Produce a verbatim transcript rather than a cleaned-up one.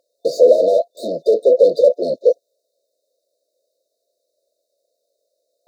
que se llama Quinteto Contrapunto.